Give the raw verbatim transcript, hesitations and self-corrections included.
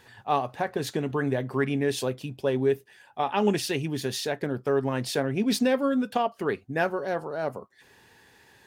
Uh, Pekka is going to bring that grittiness like he played with. Uh, I want to say he was a second or third line center. He was never in the top three. Never, ever, ever.